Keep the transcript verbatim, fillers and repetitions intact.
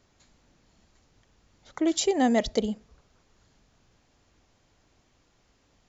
включи номер три